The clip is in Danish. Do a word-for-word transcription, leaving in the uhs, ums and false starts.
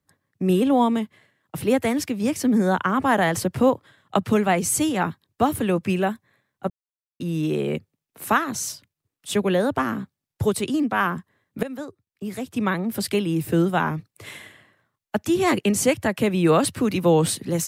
melorme, og flere danske virksomheder arbejder altså på at pulverisere buffalo-biller og i øh, fars, chokoladebar, proteinbar, hvem ved, i rigtig mange forskellige fødevarer. Og de her insekter kan vi jo også putte i vores, lad os